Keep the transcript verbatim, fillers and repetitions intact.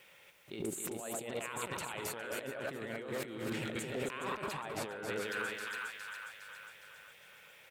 It's like an appetizer. Okay, we're gonna go food. It's an appetizer.